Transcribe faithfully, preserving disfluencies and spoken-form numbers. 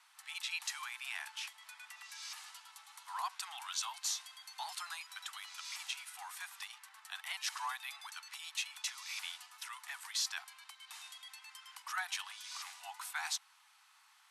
B G two eighty Edge. For optimal results, alternate between the B G four fifty and edge grinding with a B G two eighty through every step. Gradually, you can walk fast.